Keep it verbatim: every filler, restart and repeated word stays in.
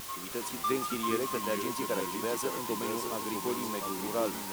Activități de închiriere către agenții care activează în domeniul agricol rural.